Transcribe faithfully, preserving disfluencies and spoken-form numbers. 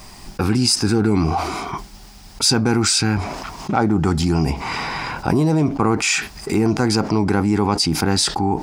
Vlízt do domu. Seberu se a jdu do dílny. Ani nevím proč, jen tak zapnu gravírovací fresku